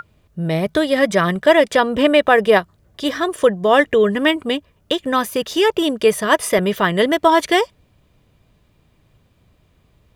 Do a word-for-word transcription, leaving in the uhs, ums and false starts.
मैं तो यह जानकर अचंभे में पड़ गया कि हम फुटबॉल टूर्नामेंट में एक नौसिखिया टीम के साथ सेमीफ़ाइनल में पहुँच गए।